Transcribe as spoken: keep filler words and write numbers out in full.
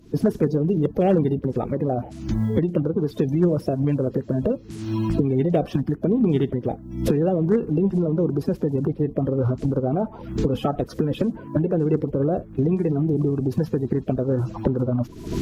Business பேஜை வந்து எப்போ நீங்கள் எடிட் பண்ணிக்கலாம். ரைட்டுங்களா? எடிட் பண்ணுறதுக்கு பெஸ்ட்டு வியூ அஸ் அட்மின்றதை கிளிக் பண்ணிட்டு நீங்கள் எடிட் ஆப்ஷன் கிளிக் பண்ணி நீங்கள் எடிட் பண்ணிக்கலாம். ஸோ இதெல்லாம் வந்து லிங்க்டின்ல வந்து ஒரு பிஸ்னஸ் பேஜ் எப்படி கிரியேட் பண்ணுறது அப்படின்றதுக்கான ஒரு ஷார்ட் எக்ஸ்ப்ளனேஷன். கண்டிப்பாக இந்த வீடியோ பொறுத்தவரை லிங்க்டின்ல வந்து எப்படி ஒரு பிஸ்னஸ் பேஜ் கிரியேட் பண்ணுறது அப்படின்றதுக்கான